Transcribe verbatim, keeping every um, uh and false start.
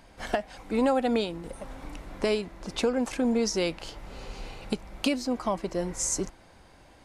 You know what I mean? They, the children through music, it gives them confidence. It